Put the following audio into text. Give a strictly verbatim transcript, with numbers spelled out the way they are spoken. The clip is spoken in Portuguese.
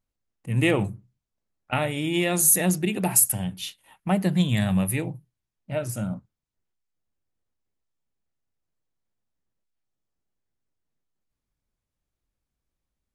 entendeu? Aí elas, elas brigam bastante, mas também ama, viu? Elas amam.